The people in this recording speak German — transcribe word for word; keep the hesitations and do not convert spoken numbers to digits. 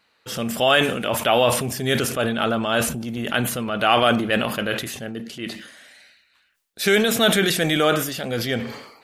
schon freuen und auf Dauer funktioniert das bei den allermeisten. Die, die ein, zwei Mal da waren, die werden auch relativ schnell Mitglied. Schön ist natürlich, wenn die Leute sich engagieren.